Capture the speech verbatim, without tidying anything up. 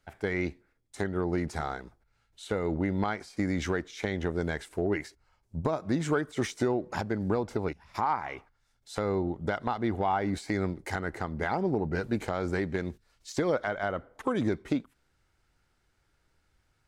a tender lead time. So we might see these rates change over the next four weeks. But these rates are still have been relatively high. So that might be why you've seen them kind of come down a little bit, because they've been still at, at a pretty good peak